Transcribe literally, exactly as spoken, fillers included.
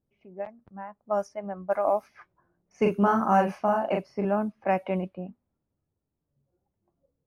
Michigan, Mack was a member of Sigma Alpha Epsilon fraternity.